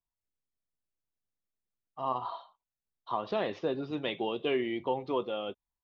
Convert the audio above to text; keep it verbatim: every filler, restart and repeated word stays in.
啊，好像也是，就是美国对于工作的